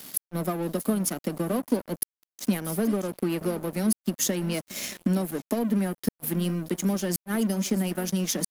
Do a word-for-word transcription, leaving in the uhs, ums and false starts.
funkcjonowało do końca tego roku. Od stycznia nowego roku jego obowiązki przejmie nowy podmiot. W nim być może znajdą się najważniejsze